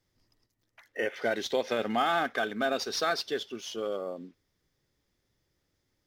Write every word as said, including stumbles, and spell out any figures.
Ευχαριστώ θερμά. Καλημέρα σε εσάς και στους